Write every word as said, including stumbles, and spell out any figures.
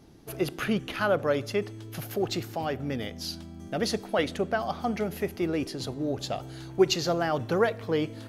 is pre-calibrated for forty-five minutes. Now this equates to about one hundred fifty litres of water, which is allowed directly